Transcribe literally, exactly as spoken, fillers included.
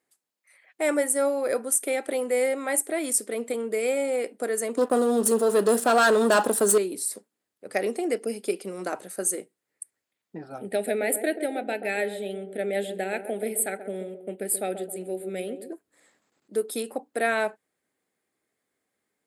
É, mas eu eu busquei aprender mais pra isso, pra entender, por exemplo, quando um desenvolvedor fala: "Ah, não dá pra fazer isso", eu quero entender por que que não dá pra fazer. Exato. Então foi mais pra ter uma bagagem pra me ajudar a conversar com com o pessoal de desenvolvimento, do que co pra